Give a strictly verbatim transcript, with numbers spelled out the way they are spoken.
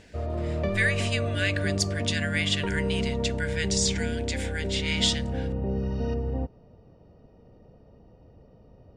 Very few migrants per generation are needed to prevent strong differentiation